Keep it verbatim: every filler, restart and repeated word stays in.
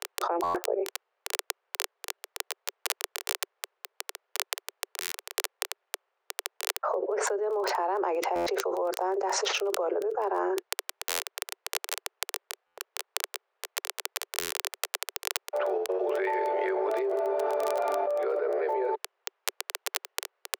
خواهم کنیم. خب استاد محترم اگه تشریف آوردن دستشون رو بالا ببرن. تو حوزه علمیه بودیم؟ یادم نمیاد.